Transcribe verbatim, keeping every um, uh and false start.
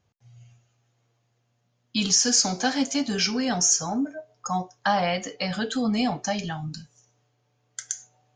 Ils se sont arrêtés de jouer ensemble quand Aed est retourné en Thaïlande.